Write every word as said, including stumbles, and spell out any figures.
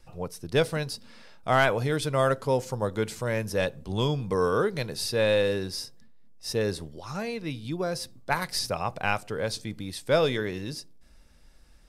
What's the difference? All right, well, here's an article from our good friends at Bloomberg, and it says, says why the U S backstop after S V B's failure is